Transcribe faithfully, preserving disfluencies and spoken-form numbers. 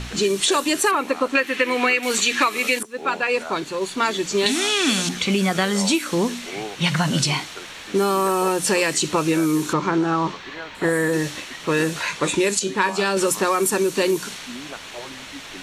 Dzień. Przyobiecałam te kotlety temu mojemu zdzichowi, więc wypada je w końcu usmażyć, nie? Mm, czyli nadal zdzichu. Jak wam idzie? No, co ja ci powiem, kochana, yy, po, po śmierci Tadzia zostałam samiuteńko.